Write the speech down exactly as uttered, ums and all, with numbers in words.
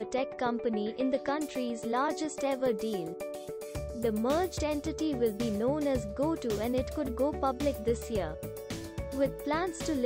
a tech company in the country's largest ever deal. The merged entity will be known as GoTo and it could go public this year, with plans to